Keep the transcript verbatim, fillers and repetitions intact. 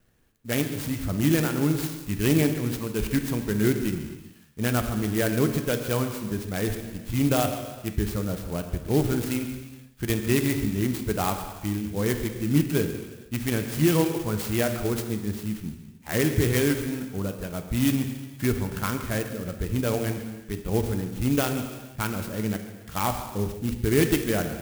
wenden sich Familien an uns, die dringend unsere Unterstützung benötigen. In einer familiären Notsituation sind es meistens die Kinder, die besonders hart betroffen sind. Für den täglichen Lebensbedarf fehlen häufig die Mittel. Die Finanzierung von sehr kostenintensiven Heilbehelfen oder Therapien für von Krankheiten oder Behinderungen betroffenen Kindern kann aus eigener Kraft oft nicht bewältigt werden.